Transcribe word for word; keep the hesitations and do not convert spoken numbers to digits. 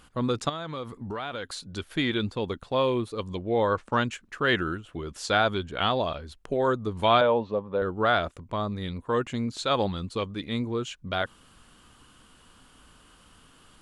From the time of Braddock's defeat until the close of the war, French traders with savage allies poured the vials of their wrath upon the encroaching settlements of the English back